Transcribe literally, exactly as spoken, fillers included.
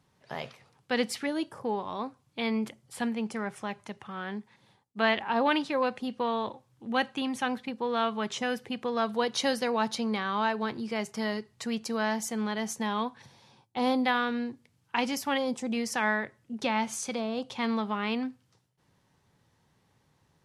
Like, but it's really cool and something to reflect upon. But I want to hear what people, what theme songs people love, what shows people love, what shows they're watching now. I want you guys to tweet to us and let us know. And um, I just want to introduce our guest today, Ken Levine.